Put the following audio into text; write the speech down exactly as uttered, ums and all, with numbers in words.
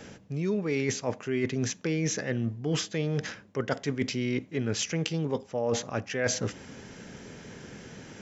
new ways of creating space and boosting productivity in a shrinking workforce are just a